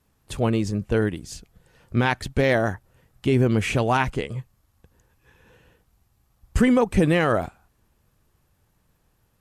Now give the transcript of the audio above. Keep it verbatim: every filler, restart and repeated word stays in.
twenties and thirties. Max Baer gave him a shellacking. Primo Carnera